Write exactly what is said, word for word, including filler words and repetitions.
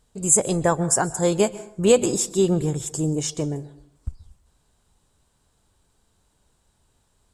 dieser Änderungsanträge werde ich gegen die Richtlinie stimmen.